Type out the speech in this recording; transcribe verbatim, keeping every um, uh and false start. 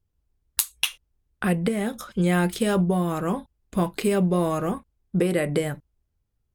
Adek nyaka ki aboro pok ki aboro bedo adek.